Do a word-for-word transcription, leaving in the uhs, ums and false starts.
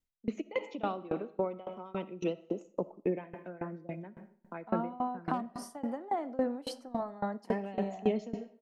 Bisiklet kiralıyoruz bu arada tamamen ücretsiz okul öğren öğrencilerine. Harika bir A! sistemde. Kampüste değil mi? Duymuştum onu. Çok Evet, iyi. yaşadık